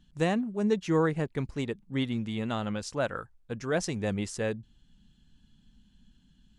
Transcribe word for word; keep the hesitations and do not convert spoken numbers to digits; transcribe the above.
Then, when the jury had completed reading the anonymous letter, addressing them, he said,